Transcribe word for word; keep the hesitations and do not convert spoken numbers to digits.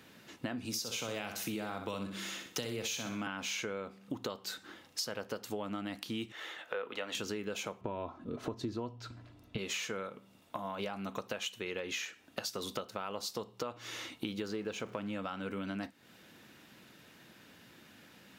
Nem hisz a saját fiában, teljesen más utat szeretett volna neki, ugyanis az édesapa focizott, és a Jánnak a testvére is ezt az utat választotta, így az édesapa nyilván örülne neki.